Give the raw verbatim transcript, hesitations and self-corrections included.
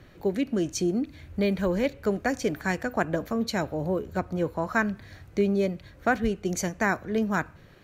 covid mười chín nên hầu hết công tác triển khai các hoạt động phong trào của hội gặp nhiều khó khăn. Tuy nhiên, phát huy tính sáng tạo, linh hoạt,